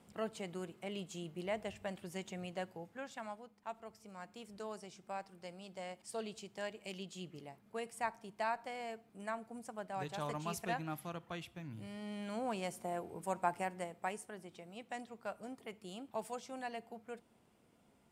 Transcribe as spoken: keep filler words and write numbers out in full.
proceduri eligibile, deci pentru zece mii de cupluri, și am avut aproximativ douăzeci și patru de mii de solicitări eligibile. Cu exactitate, n-am cum să vă dau deci această cifră. Deci au rămas pe din afară paisprezece mii. Nu este vorba chiar de paisprezece mii, pentru că între timp au fost și unele cupluri